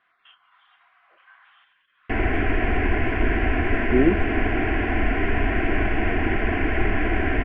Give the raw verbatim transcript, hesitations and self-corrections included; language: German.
Hm?